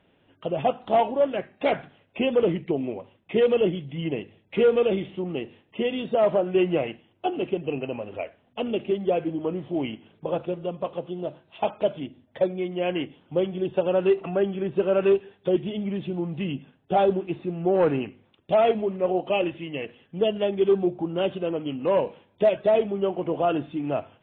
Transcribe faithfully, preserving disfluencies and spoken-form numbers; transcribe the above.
kada haqqaxuralla kat kemalahi tonguwa kemalahi diine kemalahi sunne keri safalle ñayi anna ken darangana mani xaay anna ken jaabini mani fooyi maxa kerdan pakatinga hakkati kange ñani ma inglis saxarade ma inglis saxarade tayti inglis nun di taymu isim mooni taymu naxo xaalisi ñayi ngannangele mukku nacinangani no taymu ñankoto xaalisi nga